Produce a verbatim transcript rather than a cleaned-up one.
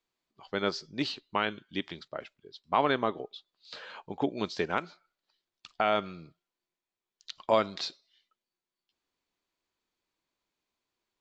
Auch wenn das nicht mein Lieblingsbeispiel ist. Machen wir den mal groß und gucken uns den an. Ähm, und